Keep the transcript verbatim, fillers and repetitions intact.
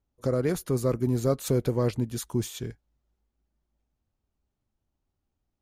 королевства за организацию этой важной дискуссии.